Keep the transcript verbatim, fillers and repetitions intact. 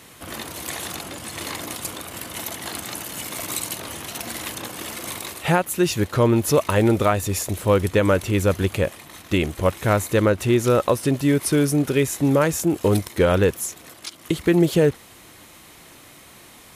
Herzlich willkommen zur einunddreißigsten Folge der Malteser Blicke, dem Podcast der Malteser aus den Diözesen Dresden-Meißen und Görlitz. Ich bin Michael